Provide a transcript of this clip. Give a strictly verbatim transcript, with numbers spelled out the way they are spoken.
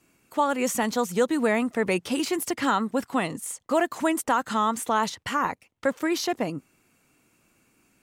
Quality essentials you'll be wearing for vacations to come with Quince. Go to quince.com slash pack for free shipping.